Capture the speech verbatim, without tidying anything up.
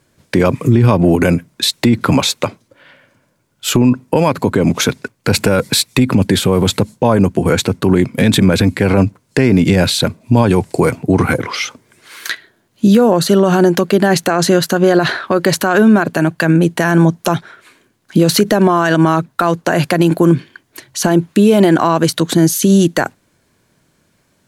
ja lihavuuden stigmasta. Sun omat kokemukset tästä stigmatisoivasta painopuheesta tuli ensimmäisen kerran teini-iässä maajoukkueurheilussa. Joo, silloinhan en toki näistä asioista vielä oikeastaan ymmärtänytkään mitään, mutta jo sitä maailmaa kautta ehkä niin kuin sain pienen aavistuksen siitä,